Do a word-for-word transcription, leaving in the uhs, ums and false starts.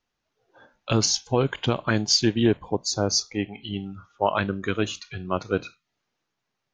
Es folgte ein Zivilprozess gegen ihn vor einem Gericht in Madrid.